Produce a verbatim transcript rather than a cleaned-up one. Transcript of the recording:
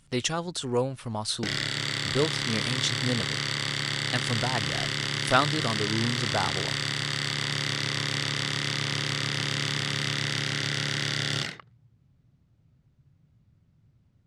They traveled to Rome from Mosul, built near ancient Nineveh, and from Baghdad, founded on the ruins of Babylon.